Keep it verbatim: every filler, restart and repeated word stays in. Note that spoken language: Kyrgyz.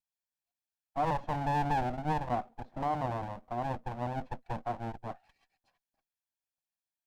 Ал ошондой эле Эльвира Усманованы аны тыгынын четке кагууда.